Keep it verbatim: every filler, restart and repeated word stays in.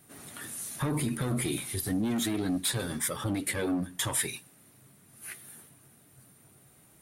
Pokey pokey is the New Zealand term for honeycomb toffee.